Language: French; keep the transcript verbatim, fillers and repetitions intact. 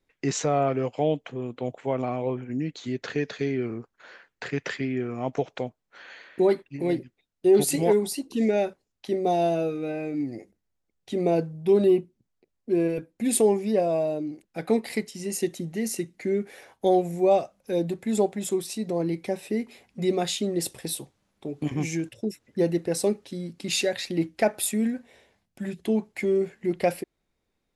et ça leur rend euh, donc voilà un revenu qui est très très euh, très très euh, important. Oui, Et oui. Et pour aussi, et moi, aussi qui m'a qui m'a euh, qui m'a donné euh, plus envie à, à concrétiser cette idée, c'est que on voit euh, de plus en plus aussi dans les cafés des machines Nespresso. Donc, mhm, je trouve qu'il y a des personnes qui, qui cherchent les capsules plutôt que le café.